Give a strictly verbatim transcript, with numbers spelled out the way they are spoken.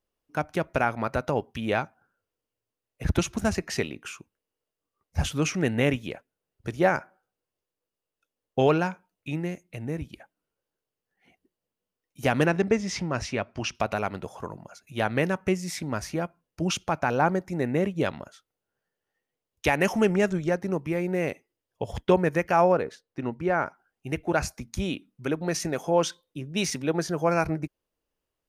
κάποια πράγματα τα οποία, εκτός που θα σε εξελίξουν, θα σου δώσουν ενέργεια. Παιδιά, όλα είναι ενέργεια. Για μένα δεν παίζει σημασία πού σπαταλάμε τον χρόνο μας. Για μένα παίζει σημασία πού σπαταλάμε την ενέργεια μας. Και αν έχουμε μια δουλειά την οποία είναι οκτώ με δέκα ώρες, την οποία είναι κουραστική, βλέπουμε συνεχώς ειδήσεις, βλέπουμε συνεχώς αρνητικά